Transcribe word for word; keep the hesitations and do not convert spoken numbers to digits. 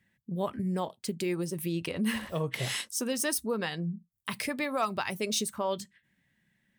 what not to do as a vegan. Okay. So there's this woman, I could be wrong, but I think she's called